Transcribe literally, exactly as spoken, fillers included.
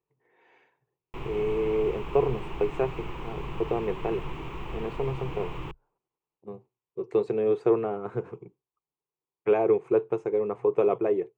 Eh, entornos, paisajes, ah, fotos ambientales. En eso no son caros. No. Entonces no voy a usar una, claro, un flash para sacar una foto a la playa.